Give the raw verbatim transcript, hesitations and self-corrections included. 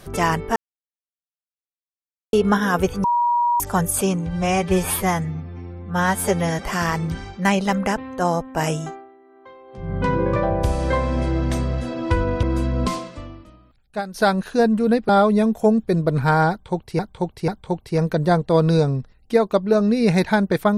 จารย์มหาวิทยาลัยวิสคอนซินแมดิสันมาเสนอทานในลำดับต่อไปการสร้างเขื่อนอยู่ในลาวยังคงเป็นปัญหาถกเถียงถกเถียงถกเถียงกันอย่างต่อเนื่องเกี่ยวกับเรื่องนี้ให้ท่านไปฟัง